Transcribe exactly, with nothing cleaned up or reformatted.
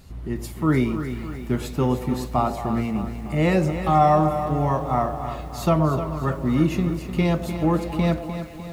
It's free. There's still a few spots remaining, as are for our summer recreation camp, sports camp.